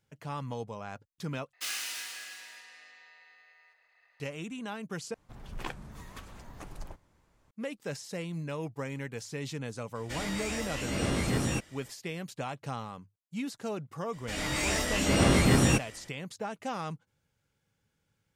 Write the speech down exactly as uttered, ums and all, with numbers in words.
com mobile app to mail to eighty-nine percent. Make the same no-brainer decision as over one million other businesses with Stamps dot com. Use code PROGRAM at Stamps dot com